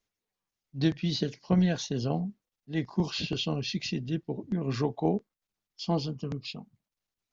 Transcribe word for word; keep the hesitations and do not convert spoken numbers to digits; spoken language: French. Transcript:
Depuis cette première saison, les courses se sont succédé pour Ur Joko sans interruption.